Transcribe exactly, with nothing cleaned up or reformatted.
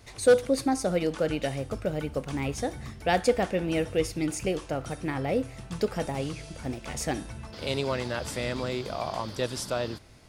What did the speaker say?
सोधपुछमा सहयोग गरिरहेको प्रहरीको भनाइ छ। राज्यका प्रिमियर क्रिस मिन्सले उक्त घटनालाई दुःखदायी भनेका छन्। Anyone in that family, uh, I'm devastated.